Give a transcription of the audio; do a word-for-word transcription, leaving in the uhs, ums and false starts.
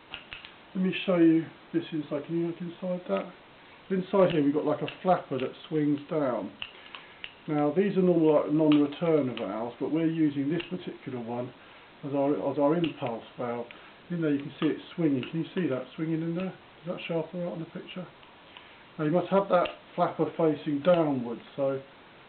let me show you this inside. Can you look inside that? Inside here we've got like a flapper that swings down. Now these are normal like, non-returner valves, but we're using this particular one as our, as our impulse valve. In there you can see it swinging. Can you see that swinging in there? Does that show up all right on the picture? Now you must have that flapper facing downwards, so